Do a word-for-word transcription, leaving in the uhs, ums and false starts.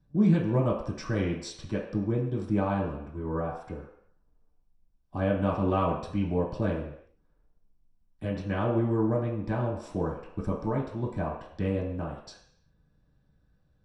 We had run up the trades to get the wind of the island we were after. I am not allowed to be more plain. And now we were running down for it with a bright lookout day and night.